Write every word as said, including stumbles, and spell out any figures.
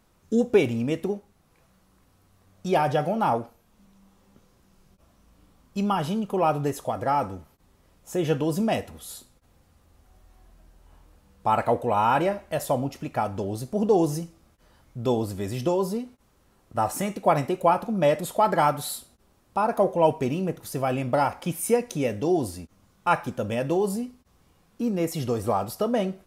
o perímetro e a diagonal. Imagine que o lado desse quadrado seja doze metros. Para calcular a área, é só multiplicar doze por doze. doze vezes doze dá cento e quarenta e quatro metros quadrados. Para calcular o perímetro, você vai lembrar que se aqui é doze, aqui também é doze, e nesses dois lados também.